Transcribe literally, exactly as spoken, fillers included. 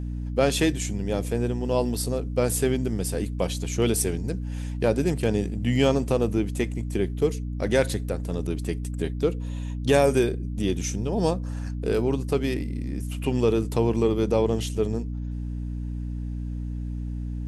Ben şey düşündüm, yani Fener'in bunu almasına ben sevindim mesela ilk başta. Şöyle sevindim. Ya dedim ki hani dünyanın tanıdığı bir teknik direktör, gerçekten tanıdığı bir teknik direktör geldi diye düşündüm ama e, burada tabii tutumları, tavırları ve davranışlarının